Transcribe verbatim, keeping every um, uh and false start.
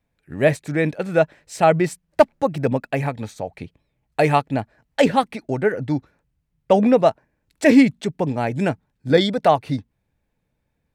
Restaurant ꯑꯗꯨꯗ service ꯇꯞꯄꯒꯤꯗꯃꯛ ꯑꯩꯍꯥꯛꯅ ꯁꯥꯎꯈꯤ ꯫ ꯑꯩꯍꯥꯛꯅ ꯑꯩꯍꯥꯛꯀꯤ ꯑꯣꯔꯗꯔ ꯑꯗꯨ ꯇꯧꯅꯕ ꯆꯍꯤ ꯆꯨꯞꯄ ꯉꯥꯏꯗꯨꯅ ꯂꯩꯕ ꯇꯥꯈꯤ !